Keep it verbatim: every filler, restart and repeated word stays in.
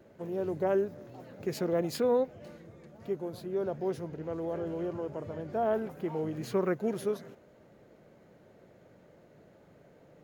Comunidad local que se organizó, que consiguió el apoyo en primer lugar del gobierno departamental, que movilizó recursos.